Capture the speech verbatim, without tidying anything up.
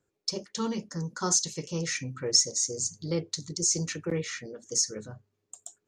Tectonic and karstification processes led to the disintegration of this river.